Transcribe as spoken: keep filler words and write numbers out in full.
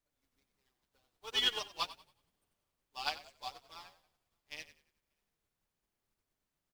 Whether you're watching live, Spotify, and